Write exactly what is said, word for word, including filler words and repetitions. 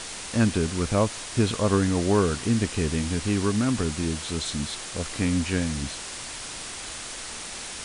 ended without his uttering a word, indicating that he remembered the existence of King James.